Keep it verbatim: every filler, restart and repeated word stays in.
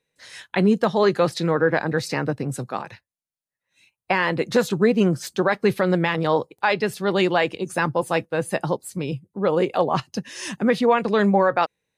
I need the Holy Ghost in order to understand the things of God. And just reading directly from the manual, I just really like examples like this. It helps me really a lot. Um, if you want to learn more about